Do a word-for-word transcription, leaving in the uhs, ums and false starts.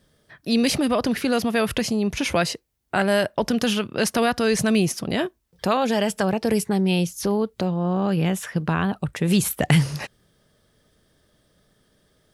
I myśmy chyba o tym chwilę rozmawiały wcześniej, nim przyszłaś, ale o tym też, że restaurator jest na miejscu, nie? To, że restaurator jest na miejscu, to jest chyba oczywiste.